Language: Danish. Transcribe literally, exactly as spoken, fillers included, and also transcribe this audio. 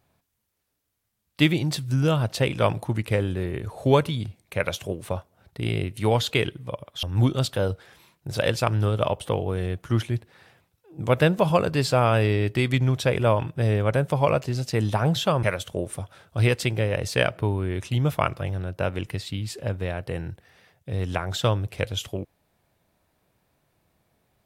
Det vi indtil videre har talt om, kunne vi kalde hurtige katastrofer. Det er et jordskælv og mudderskred, altså alt sammen noget, der opstår øh, pludseligt. Hvordan forholder det sig, øh, det vi nu taler om, øh, hvordan forholder det sig til langsomme katastrofer? Og her tænker jeg især på øh, klimaforandringerne, der vel kan siges at være den øh, langsomme katastrofe.